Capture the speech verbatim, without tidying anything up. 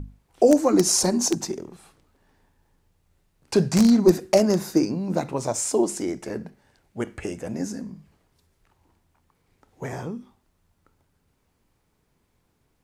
overly sensitive to deal with anything that was associated with paganism. Well,